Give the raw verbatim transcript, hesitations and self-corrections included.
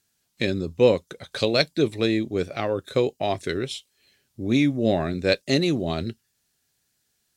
In the book, collectively with our co-authors, we warn that anyone